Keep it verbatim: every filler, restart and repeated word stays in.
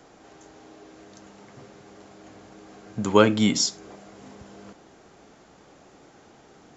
два гис